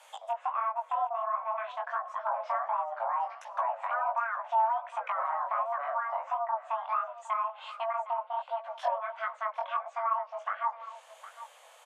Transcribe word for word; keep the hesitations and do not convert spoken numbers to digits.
This, uh, the day we were at the National Concert Hall in Sheffield, great, great sold out a few weeks ago. There's not one single seat left, so it might be a few people queuing up outside to cancel agents, but